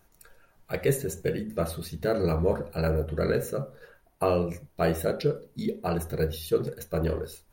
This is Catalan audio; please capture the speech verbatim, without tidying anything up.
Aquest esperit va suscitar l'amor a la naturalesa, al paisatge i a les tradicions espanyoles.